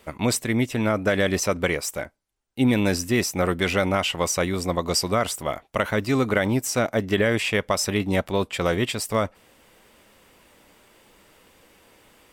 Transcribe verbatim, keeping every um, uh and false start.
мы стремительно отдалялись от Бреста. Именно здесь, на рубеже нашего союзного государства, проходила граница, отделяющая последний оплот человечества